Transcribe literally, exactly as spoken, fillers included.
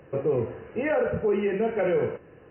तो ये अर्थ कोई ये न करो